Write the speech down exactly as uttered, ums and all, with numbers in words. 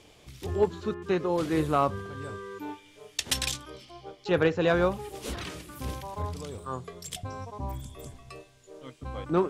Opt sute douăzeci la... Ce, vrei să-l iau eu? Ah. Nu,